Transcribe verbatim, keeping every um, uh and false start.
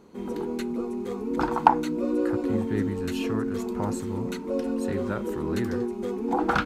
Cut these babies as short as possible. Save that for later.